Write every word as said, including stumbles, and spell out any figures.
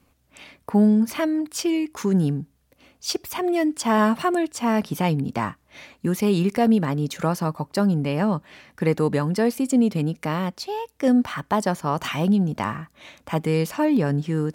공삼칠구 님, 십삼 년 차 화물차 기사입니다. 요새 일감이 많이 줄어서 걱정인데요. 그래도 명절 시즌이 되니까 조금 바빠져서 다행입니다. 다들 설 연휴